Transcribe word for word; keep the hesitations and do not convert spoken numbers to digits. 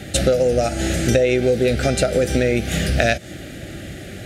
Hospital that they will be in contact with me. Uh,